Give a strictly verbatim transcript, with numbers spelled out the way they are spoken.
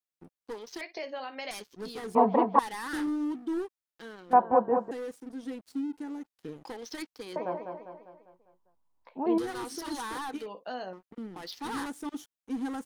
Com certeza ela merece. E eu vou preparar tudo ah, pra poder ser assim do jeitinho que ela quer. Com certeza. E do nosso lado... Ah, hum, pode falar. Em relação, aos, em relação